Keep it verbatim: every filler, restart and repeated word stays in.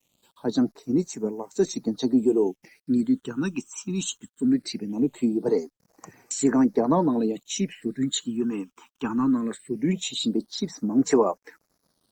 하장 괜히 집에 락서 시킨 저기로 니도 견나기 치리시 좀 집에 나를 그이버래 시간 견나나야 칩 수둔치 유매 견나나라 수둔치 신배 칩스 망치와